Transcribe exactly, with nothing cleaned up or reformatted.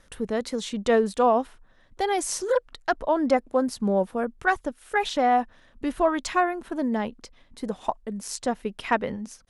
with her till she dozed off. Then I slipped up on deck once more for a breath of fresh air before retiring for the night to the hot and stuffy cabins.